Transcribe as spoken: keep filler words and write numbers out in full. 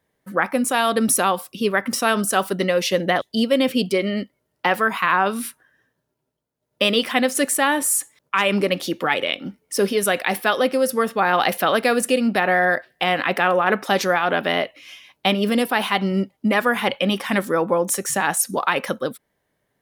reconciled himself. He reconciled himself with the notion that even if he didn't ever have any kind of success, I am going to keep writing. So he was like, I felt like it was worthwhile. I felt like I was getting better and I got a lot of pleasure out of it. And even if I hadn't never had any kind of real world success, well, I could live.